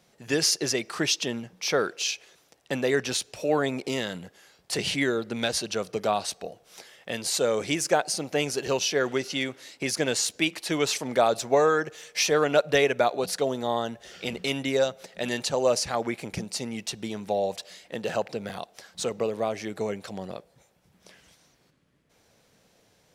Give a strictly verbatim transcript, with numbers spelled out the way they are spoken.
This is a Christian church, and they are just pouring in to hear the message of the gospel. And so he's got some things that he'll share with you. He's going to speak to us from God's word, share an update about what's going on in India, and then tell us how we can continue to be involved and to help them out. So Brother Raju, go ahead and come on up.